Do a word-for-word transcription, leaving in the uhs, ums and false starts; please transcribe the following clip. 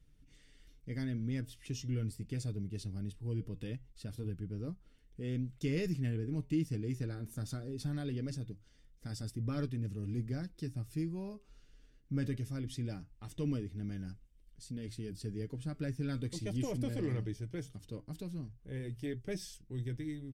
Έκανε μία από τις πιο συγκλονιστικές ατομικές εμφανίσεις που έχω δει ποτέ σε αυτό το επίπεδο. Ε, και έδειχνε, ρε παιδί μου, τι ήθελε. ήθελε θα, σαν να έλεγε μέσα του: θα σας την πάρω την Ευρωλίγκα και θα φύγω με το κεφάλι ψηλά. Αυτό μου έδειχνε εμένα. Συνέχισε γιατί σε διέκοψα. Απλά ήθελα να το εξηγήσω. Αυτό, αυτό θέλω να πεις. Πες. Αυτό, αυτό. αυτό. Ε, και πες, γιατί